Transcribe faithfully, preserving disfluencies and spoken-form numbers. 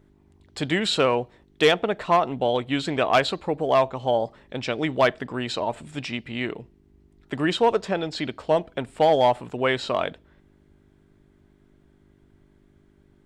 To do so, dampen a cotton ball using the isopropyl alcohol and gently wipe the grease off of the G P U. The grease will have a tendency to clump and fall off of the wayside.